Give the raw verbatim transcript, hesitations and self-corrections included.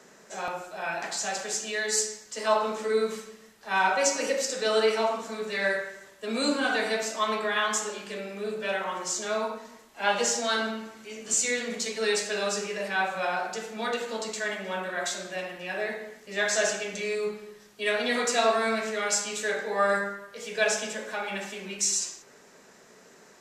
of uh, exercise for skiers to help improve uh, basically hip stability, help improve their the movement of their hips on the ground so that you can move better on the snow. Uh, this one, the series in particular, is for those of you that have uh, diff more difficulty turning one direction than in the other. These are exercises you can do, you know, in your hotel room if you're on a ski trip, or if you've got a ski trip coming in a few weeks.